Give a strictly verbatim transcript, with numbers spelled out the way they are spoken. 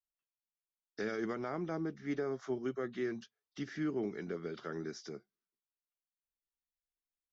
Er übernahm damit wieder vorübergehend die Führung in der Weltrangliste.